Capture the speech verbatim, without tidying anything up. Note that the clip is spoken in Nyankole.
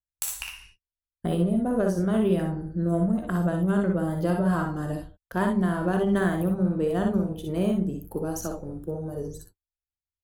Ainembabazi Mariam n'omwe aha banywani bangye abahamara kandi naaba ari nanye omu mbeera nungi n'embi kubaasa kumpumuriza.